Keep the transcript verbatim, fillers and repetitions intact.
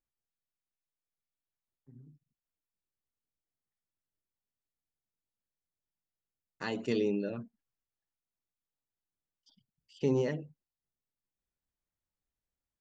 Ujú. Ay, qué lindo. Genial.